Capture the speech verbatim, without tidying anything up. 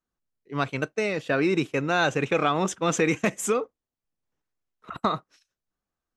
Imagínate Xavi dirigiendo a Sergio Ramos, ¿cómo sería eso?